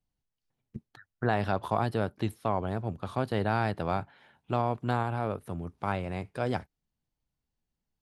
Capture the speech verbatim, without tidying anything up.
ไม่เป็นไรครับเขาอาจจะแบบติดสอบอะไรเงี้ยผมก็เข้าใจได้แต่ว่ารอบหน้าถ้าแบบสมมุติไปนะก็อยาก